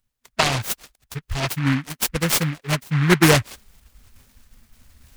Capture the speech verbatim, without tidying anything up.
Spa took part in an expedition that led from Libya